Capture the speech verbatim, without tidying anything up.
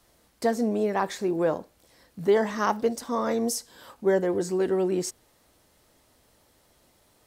doesn't mean it actually will. There have been times where there was literally